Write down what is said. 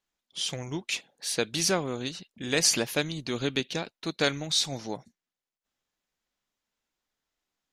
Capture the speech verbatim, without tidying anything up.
Son look, sa bizarrerie laissent la famille de Rebecca totalement sans voix.